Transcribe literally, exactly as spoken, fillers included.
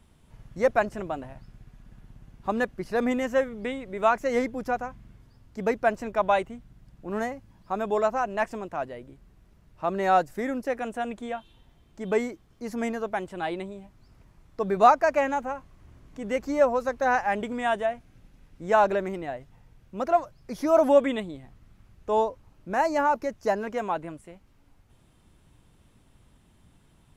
ये पेंशन बंद है। हमने पिछले महीने से भी विभाग से यही पूछा था कि भाई पेंशन कब आई थी, उन्होंने हमें बोला था नेक्स्ट मंथ आ जाएगी। हमने आज फिर उनसे कंसर्न किया कि भाई इस महीने तो पेंशन आई नहीं है। तो विभाग का कहना था कि देखिए हो सकता है एंडिंग में आ जाए या अगले महीने आए, मतलब श्योर वो भी नहीं है। तो मैं यहाँ आपके चैनल के माध्यम से